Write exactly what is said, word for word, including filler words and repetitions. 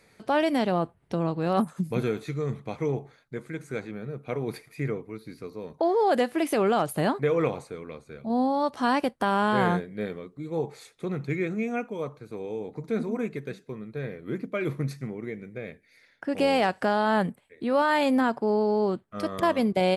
빨리 내려왔더라고요. 맞아요. 지금 바로 넷플릭스 가시면은 바로 오티티로 볼 수 있어서 오, 넷플릭스에 올라왔어요? 네, 올라왔어요. 올라왔어요. 오, 봐야겠다. 네, 네, 막 이거 저는 되게 흥행할 것 같아서 극장에서 오래 있겠다 싶었는데 왜 이렇게 빨리 오는지는 모르겠는데 그게 어, 약간 네. 유아인하고 아, 투탑인데